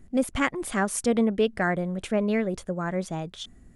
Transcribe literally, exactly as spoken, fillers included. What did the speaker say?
Miss Patten's house stood in a big garden which ran nearly to the water's edge.